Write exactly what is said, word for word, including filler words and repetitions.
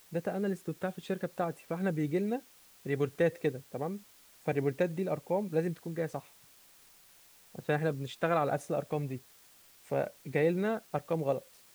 داتا اناليست وبتاع في الشركه بتاعتي، فاحنا بيجي لنا ريبورتات كده تمام. فالريبورتات دي الارقام لازم تكون جايه صح، عشان احنا بنشتغل على اساس الارقام دي. فجاي لنا ارقام غلط،